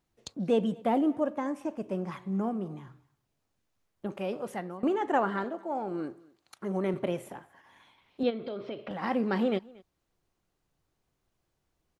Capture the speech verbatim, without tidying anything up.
De vital importancia que tengas nómina, ¿ok? O sea, nómina trabajando con, en una empresa. Y entonces, claro, imagínense.